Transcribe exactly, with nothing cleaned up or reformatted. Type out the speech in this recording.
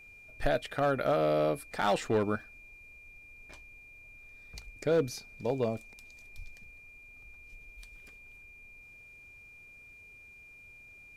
Patch card of Kyle Schwarber. Cubs, Bulldog.